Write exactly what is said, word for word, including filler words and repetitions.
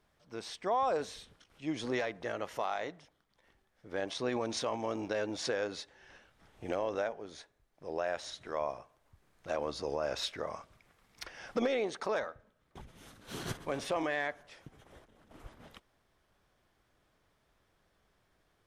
The straw is usually identified eventually when someone then says, you know, that was the last straw. That was the last straw. The meaning's clear. When some act